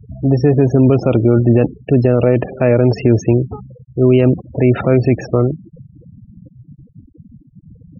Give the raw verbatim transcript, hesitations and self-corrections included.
This is a simple circuit to generate currents using U M three five six one.